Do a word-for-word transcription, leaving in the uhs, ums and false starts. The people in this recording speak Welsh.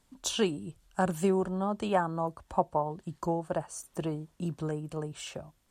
tri. Ar ddiwrnod i annog pobl i gofrestru i bleidleisio.